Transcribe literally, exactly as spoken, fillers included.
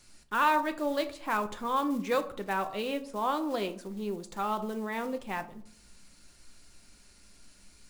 I recollect how Tom joked about Abe's long legs when he was toddling round the cabin.